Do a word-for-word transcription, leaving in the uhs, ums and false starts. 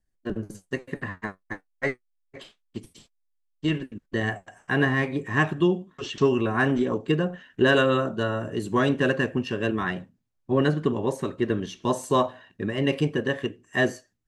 بذاكر حاجات كتير، ده انا هاجي هاخده شغل عندي او كده. لا لا لا، ده اسبوعين ثلاثه هيكون شغال معايا. هو الناس بتبقى باصه لكده، مش باصه بما انك انت داخل از